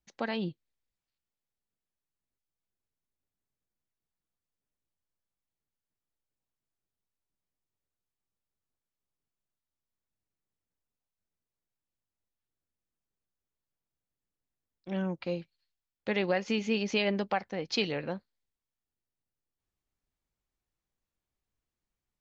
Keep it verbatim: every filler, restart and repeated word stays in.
Es por ahí. Ah, ok. Pero igual sí, sí, sigue siendo parte de Chile, ¿verdad?